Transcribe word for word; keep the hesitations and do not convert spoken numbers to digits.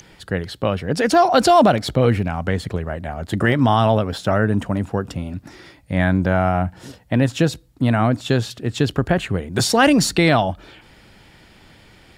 It's great exposure. It's it's all it's all about exposure now, basically right now. It's a great model that was started in twenty fourteen, and uh, and it's just you know it's just it's just perpetuating the sliding scale.